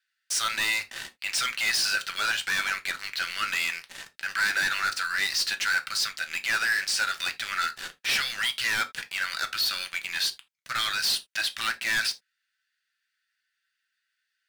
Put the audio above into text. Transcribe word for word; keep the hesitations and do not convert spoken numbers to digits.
Sunday. In some cases, if the weather's bad, we don't get home till Monday, and then Brian and I don't have to race to try to put something together. Instead of like doing a show recap, you know, episode, we can just put out this this podcast.